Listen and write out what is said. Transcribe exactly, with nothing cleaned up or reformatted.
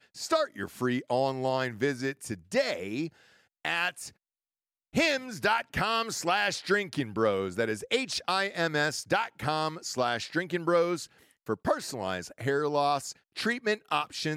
Start your free online visit today at hims.com slash drinking bros. That is H-I-M-S dot com slash drinking bros for personalized hair loss treatment options.